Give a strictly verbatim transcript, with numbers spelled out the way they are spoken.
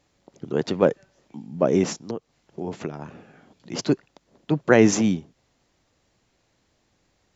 no actually but but it's not worth lah it's too too pricey